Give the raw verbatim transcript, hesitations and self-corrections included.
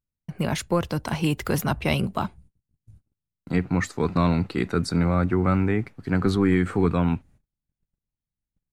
a sportot a hétköznapjainkba. Épp most volt nálunk két edzeni vágyó vendég, akinek az újévi fogadalom